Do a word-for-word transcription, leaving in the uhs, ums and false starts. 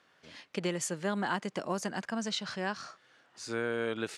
כדי לסבר מעט את האוזן, עד כמה זה שכיח? זה